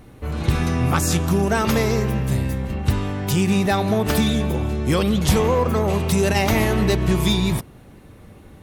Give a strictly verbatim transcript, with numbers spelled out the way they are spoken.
Ma sicuramente ti ridà un motivo e ogni giorno ti rende più vivo.